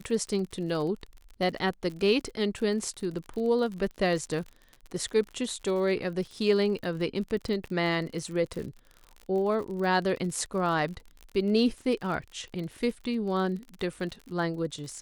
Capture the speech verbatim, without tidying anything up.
interesting to note that at the gate entrance to the pool of Bethesda, the scripture story of the healing of the impotent man is written, or rather inscribed, beneath the arch in fifty-one different languages.